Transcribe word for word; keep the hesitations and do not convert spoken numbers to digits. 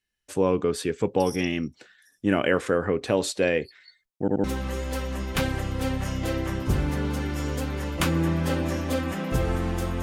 Buffalo, go see a football game, you know, airfare, hotel stay. We're, we're